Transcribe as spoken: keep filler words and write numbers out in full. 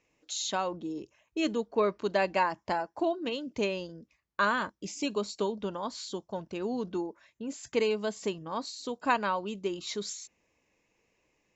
Tchau, Gui. E do corpo da gata? Comentem! Ah, e se gostou do nosso conteúdo, inscreva-se em nosso canal e deixe o